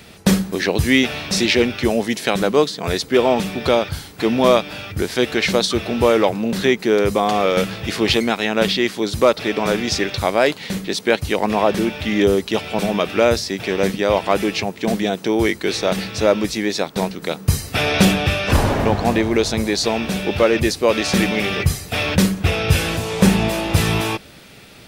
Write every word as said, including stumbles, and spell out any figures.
Aujourd'hui, ces jeunes qui ont envie de faire de la boxe, en espérant en tout cas que moi, le fait que je fasse ce combat et leur montrer que ben euh, il faut jamais rien lâcher, il faut se battre et dans la vie c'est le travail. J'espère qu'il y en aura d'autres qui, euh, qui reprendront ma place et que la vie aura d'autres champions bientôt et que ça, ça va motiver certains en tout cas. Donc rendez-vous le cinq décembre au Palais des Sports d'Issy-les-Moulineaux.